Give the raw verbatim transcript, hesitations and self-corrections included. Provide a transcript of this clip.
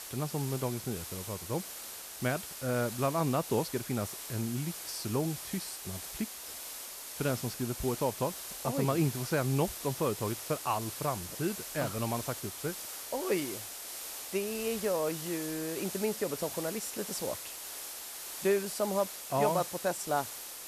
som Dagens Nyheter har pratat om. Med eh, bland annat då ska det finnas en livslång tystnadsplikt för den som skriver på ett avtal. Att Oj. man inte får säga något om företaget för all framtid, även om man har sagt upp sig. Oj! Det gör ju inte minst jobbet som journalist lite svårt. Du som har ja. jobbat på Tesla